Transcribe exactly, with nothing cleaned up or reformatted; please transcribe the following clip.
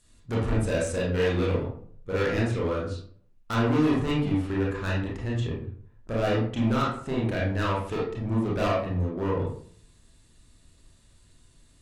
The princess said very little, but her answer was, "I really thank you for your kind attention, but I do not think I am now fit to move about in the world."